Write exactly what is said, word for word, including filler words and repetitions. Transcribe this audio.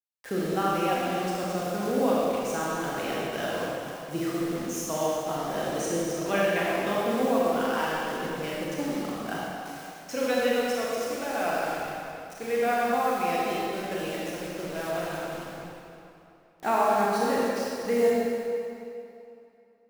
kunna det, men just också förmåga till samarbete och visionsskapande beslut som var det kanske de förmågorna är lite mer betonande. Tror du att vi också skulle behöva? Skulle vi behöva ha mer individualisering som vi kunde öva? Ja, absolut. Det